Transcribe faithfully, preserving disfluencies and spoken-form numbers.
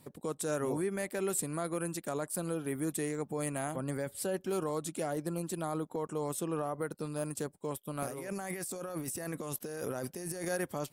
చెప్పుకొచ్చారు. Movie మేకర్లు cinema గురించి కలెక్షన్లు రివ్యూ చేయకపోయినా కొన్ని వెబ్సైట్లు రోజుకి ఐదు నుంచి నాలుగు కోట్ల వసూలు రాబెడుతుందని చెప్పుకొస్తున్నారు. టైగర్ నాగేశ్వరరావు విషయానికి వస్తే రవితేజ గారి ఫస్ట్